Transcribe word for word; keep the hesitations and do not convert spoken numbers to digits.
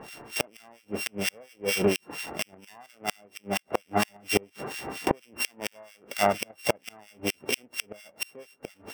technology from the early eighties and are modernizing that technology, putting some of our uh, best technologies into that system.